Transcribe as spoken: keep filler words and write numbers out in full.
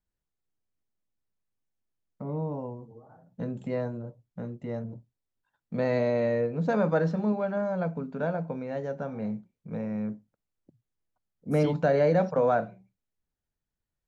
Oh, entiendo, entiendo. Me, no sé, me parece muy buena la cultura de la comida allá también. Me, me Sí, gustaría ir a probar.